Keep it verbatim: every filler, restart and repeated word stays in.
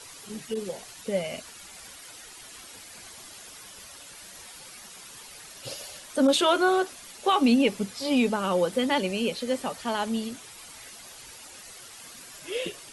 理解我，对。怎么说呢？挂名也不至于吧，我在那里面也是个小卡拉咪。